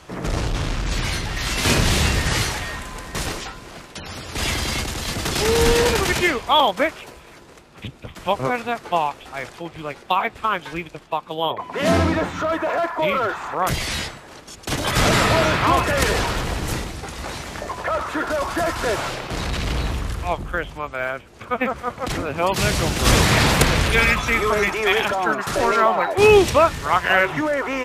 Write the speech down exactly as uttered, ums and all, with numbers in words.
Look at you! Oh, bitch! Get the fuck uh, out of that box. I have told you like five times to leave it the fuck alone. The enemy destroyed the headquarters! Jesus Christ. Capture the objective! Oh, Chris, my bad. Where the hell did that go from? You didn't see somebody faster in the corner. I was like, ooh, fuck! Rocket! U A V